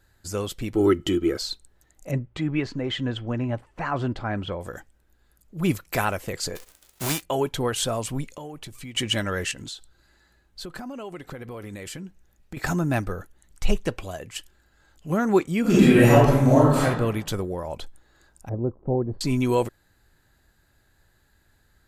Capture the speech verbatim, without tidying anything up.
Those people were dubious. And Dubious Nation is winning a thousand times over. We've got to fix it. We owe it to ourselves. We owe it to future generations. So come on over to Credibility Nation. Become a member. Take the pledge. Learn what you can do to help bring more credibility to the world. I look forward to seeing you over.